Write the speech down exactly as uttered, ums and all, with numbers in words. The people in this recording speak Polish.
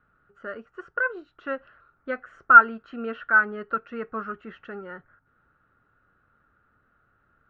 i chcę sprawdzić, czy jak spali ci mieszkanie, to czy je porzucisz, czy nie.